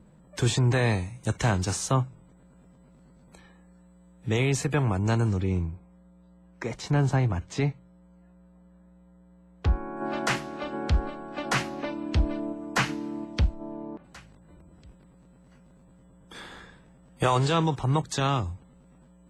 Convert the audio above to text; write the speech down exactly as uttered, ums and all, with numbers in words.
도시인데 여태 앉았어? 매일 새벽 만나는 우린 꽤 친한 사이 맞지? 야, 언제 한번 밥 먹자.